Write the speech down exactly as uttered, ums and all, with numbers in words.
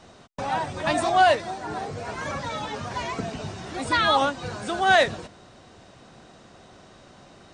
Anh Dũng ơi! Anh Dũng rồi! Dũng ơi!